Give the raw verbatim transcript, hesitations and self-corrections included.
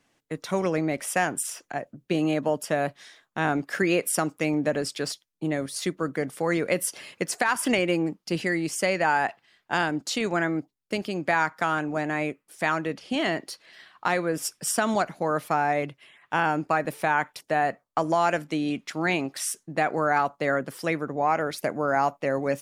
it totally makes sense. Uh, being able to um, create something that is just, you know, super good for you. It's it's fascinating to hear you say that um, too. When I'm thinking back on when I founded Hint, I was somewhat horrified um, by the fact that a lot of the drinks that were out there, the flavored waters that were out there with